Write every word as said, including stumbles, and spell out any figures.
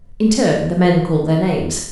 In turn, the men called their names,